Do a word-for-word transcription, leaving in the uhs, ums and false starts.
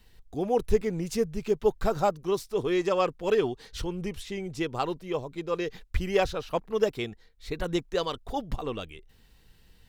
কোমর থেকে নীচের দিকে পক্ষাঘাতগ্রস্ত হয়ে যাওয়ার পরেও সন্দীপ সিং যে ভারতীয় হকি দলে ফিরে আসার স্বপ্ন দেখেন, সেটা দেখতে আমার খুব ভালো লাগে।